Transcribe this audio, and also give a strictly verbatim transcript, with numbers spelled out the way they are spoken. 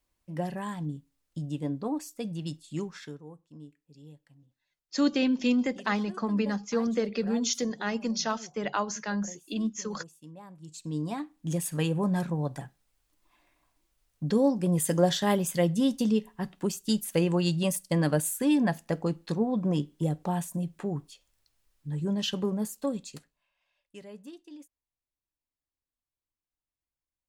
горами и девяноста девятью широкими реками. Zudem findet eine Kombination der gewünschten Eigenschaft der Ausgangsinzucht семян ячменя для своего народа. Долго не соглашались родители отпустить своего единственного сына в такой трудный и опасный путь. Но юноша был настойчив, и родители